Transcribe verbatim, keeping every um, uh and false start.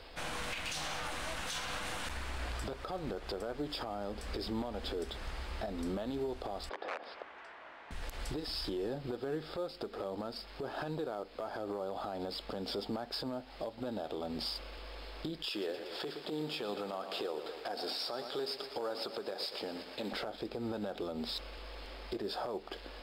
The conduct of every child is monitored, and many will pass the test. This year, the very first diplomas were handed out by Her Royal Highness Princess Maxima of the Netherlands. Each year, fifteen children are killed as a cyclist or as a pedestrian in traffic in the Netherlands. It is hoped